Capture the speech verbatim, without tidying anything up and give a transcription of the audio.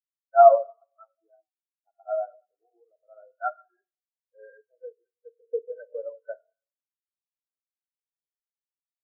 Laos, Malasia, la parada de autobús, la parada de taxi. Eh, entonces, estas estaciones fueron casi